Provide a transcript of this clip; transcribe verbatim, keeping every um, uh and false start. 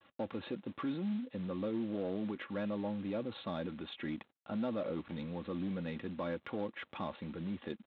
Opposite the prison, in the low wall which ran along the other side of the street, another opening was illuminated by a torch passing beneath it.